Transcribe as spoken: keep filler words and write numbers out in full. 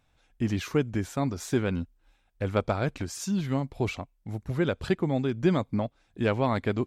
et les chouettes dessins de Sévanie. Elle va paraître le six juin prochain. Vous pouvez la précommander dès maintenant et avoir un cadeau